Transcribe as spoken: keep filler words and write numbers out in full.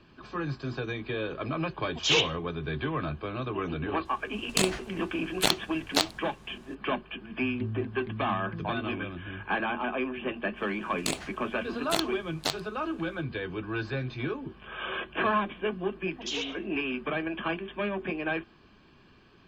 For instance, I think, uh, I'm, I'm not quite sure whether they do or not, but I know they were in the news. Well, uh, look, even Fitzwilton dropped dropped the, the, the bar the on women, women yeah. and I, I resent that very highly, because that there's a lot of women. There's a lot of women, Dave, would resent you. Perhaps there would be, Neil, but I'm entitled to my opinion. I've